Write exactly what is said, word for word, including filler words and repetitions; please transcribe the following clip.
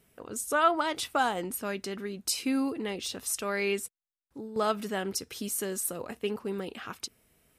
It was so much fun. So I did read two Night Shift stories. Loved them to pieces. So I think we might have to